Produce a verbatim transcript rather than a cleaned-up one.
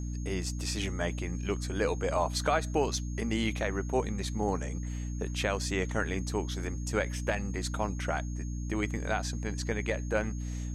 his decision-making looked a little bit off. Sky Sports in the U K reporting this morning that Chelsea are currently in talks with him to extend his contract. Do we think that that's something that's going to get done